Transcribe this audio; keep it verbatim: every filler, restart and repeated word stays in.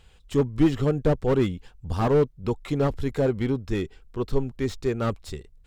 চব্বিশ ঘণ্টা পরেই ভারত দক্ষিণ আফ্রিকার বিরুদ্ধে প্রথম টেস্টে নামছে